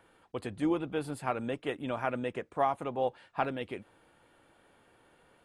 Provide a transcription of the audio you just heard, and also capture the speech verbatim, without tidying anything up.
what to do with the business, how to make it, you know, how to make it profitable, how to make it